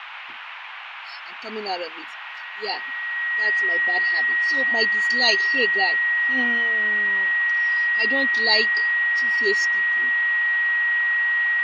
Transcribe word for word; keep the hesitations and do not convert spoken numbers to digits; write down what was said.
I'm coming out of it. Yeah, that's my bad habit. So my dislike, hey guy, hmm, I don't like two-faced people.